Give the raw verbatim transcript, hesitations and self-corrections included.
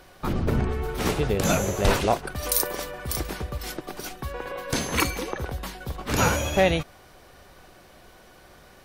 It is the blade lock. Penny.